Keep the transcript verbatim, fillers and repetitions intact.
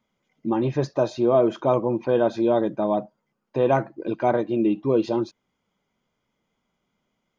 Manifestazioa Euskal Konfederazioak eta Baterak elkarrekin deitua izan zen.